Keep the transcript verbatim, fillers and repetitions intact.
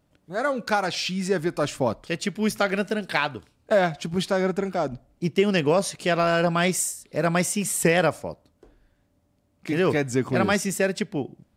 Não era um cara X e ia ver tuas fotos. Que é tipo o Instagram trancado. É, tipo o Instagram trancado. E tem um negócio que ela era mais, era mais sincera a foto. O que, que quer dizer com era isso? Era mais sincera, tipo,